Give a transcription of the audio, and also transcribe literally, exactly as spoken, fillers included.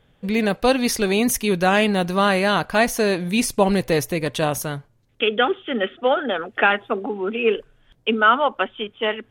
Bili na prvi slovenski oddaji na dva ja. Kaj se vi spomnite iz tega časa? Kaj dosti ne spomnim, kaj smo govorili. Imamo pa sicer